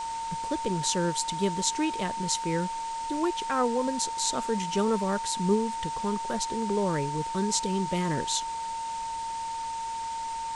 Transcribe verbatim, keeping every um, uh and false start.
The clipping serves to give the street atmosphere in which our woman's suffrage Joan of Arcs moved to conquest and glory with unstained banners.